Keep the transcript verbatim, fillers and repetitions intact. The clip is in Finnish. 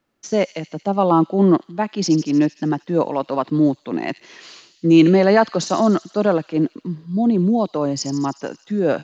Se, että tavallaan kun väkisinkin nyt nämä työolot ovat muuttuneet, niin meillä jatkossa on todellakin monimuotoisemmat työ